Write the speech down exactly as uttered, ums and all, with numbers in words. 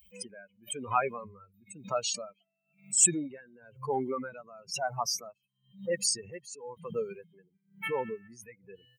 bitkiler, bütün hayvanlar, bütün taşlar, sürüngenler, konglomeralar, serhaslar, hepsi, hepsi ortada öğretmenim. Ne olur biz de gidelim.